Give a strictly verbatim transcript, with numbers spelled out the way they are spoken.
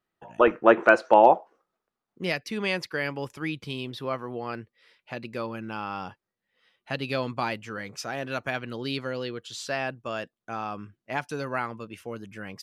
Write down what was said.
Like like best ball? Yeah, two man scramble, three teams. Whoever won had to go and uh, had to go and buy drinks. I ended up having to leave early, which is sad, but um, after the round, but before the drinks.